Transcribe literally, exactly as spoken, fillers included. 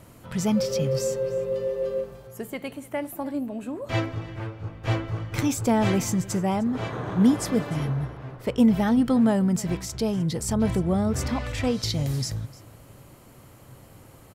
Representatives. Société Christelle, Sandrine, bonjour. Christelle listens to them, meets with them, for invaluable moments of exchange at some of the world's top trade shows.